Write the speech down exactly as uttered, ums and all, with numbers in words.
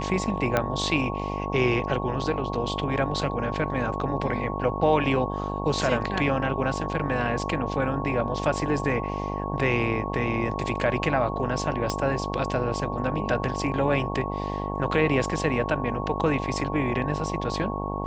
difícil, digamos, si eh, algunos de los dos tuviéramos alguna enfermedad como por ejemplo polio o Sí, claro. sarampión, algunas enfermedades que no fueron, digamos, fáciles de, de, de identificar y que la vacuna salió hasta, desp- hasta la segunda mitad Sí. del siglo veinte. ¿No creerías que sería también un poco difícil vivir en esa situación?